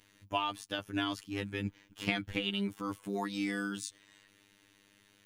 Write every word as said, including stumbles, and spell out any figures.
Bob Stefanowski had been campaigning for four years.